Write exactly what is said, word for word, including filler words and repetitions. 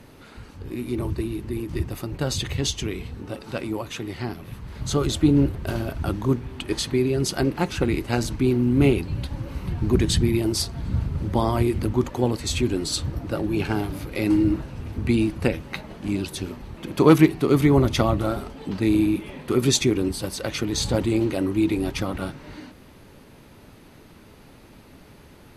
you know, the, the, the, the fantastic history that, that you actually have. So it's been uh, a good experience, and actually it has been made good experience by the good quality students that we have in B Tech Year Two. To every to everyone at Charter, the to every student that's actually studying and reading at Charter,